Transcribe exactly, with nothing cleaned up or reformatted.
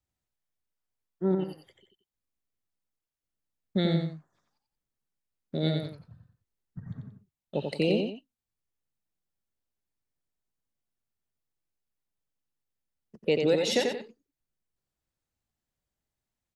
مم. مم. مم. اوكي. كانت وحشة.